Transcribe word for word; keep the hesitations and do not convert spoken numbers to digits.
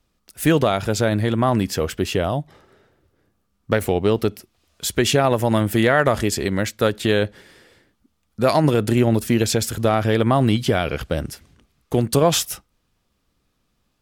Veel dagen zijn helemaal niet zo speciaal. Bijvoorbeeld het speciale van een verjaardag is immers dat je de andere driehonderdvierenzestig dagen helemaal niet jarig bent. Contrast